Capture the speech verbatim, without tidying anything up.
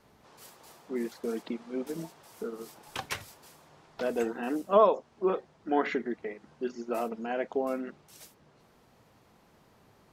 We're just gonna keep moving, so that doesn't happen. Oh, look, more sugarcane. This is the automatic one.